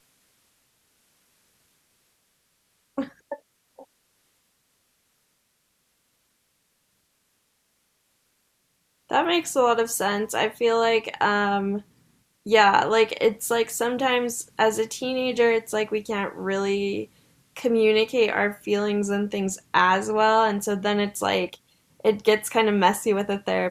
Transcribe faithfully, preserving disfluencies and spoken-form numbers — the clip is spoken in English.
That makes a lot of sense. I feel like, um, yeah, like it's like sometimes as a teenager, it's like we can't really communicate our feelings and things as well. And so then it's like it gets kind of messy with a therapist.